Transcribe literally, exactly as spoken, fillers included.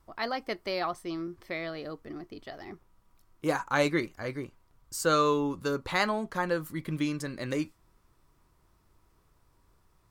I like that they all seem fairly open with each other. Yeah, I agree. I agree. So the panel kind of reconvenes and, and they